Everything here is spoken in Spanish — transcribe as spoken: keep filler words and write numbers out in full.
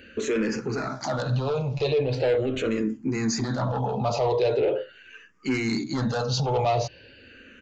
O sea, a ver, yo en tele no he estado mucho, ni en, ni en cine tampoco, más hago teatro, y, y en teatro es un poco más